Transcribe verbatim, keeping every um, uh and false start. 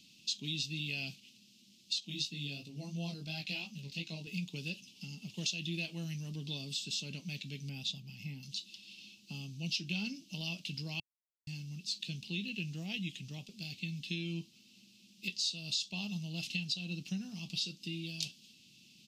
Squeeze the uh, squeeze the uh, the warm water back out, and it'll take all the ink with it. Uh, of course, I do that wearing rubber gloves just so I don't make a big mess on my hands. Um, once you're done, allow it to dry, and when it's completed and dried, you can drop it back into its uh, spot on the left-hand side of the printer, opposite the uh,